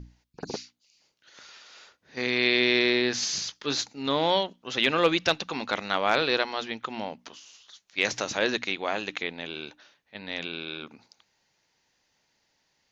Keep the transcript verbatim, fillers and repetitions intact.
Es, pues no, o sea, yo no lo vi tanto como carnaval, era más bien como, pues, fiesta, ¿sabes? De que igual, de que en el, en el,